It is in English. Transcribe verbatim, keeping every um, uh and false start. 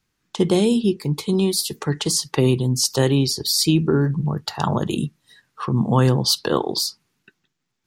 Today he continues to participate in studies of seabird mortality from oil spills.